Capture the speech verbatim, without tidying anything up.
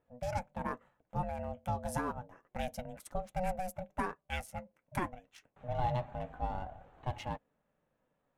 direktora pomenutog zavoda. Predsjednik Skupštine distrikta Esad Kadrić. Bilo je nekoliko tačaka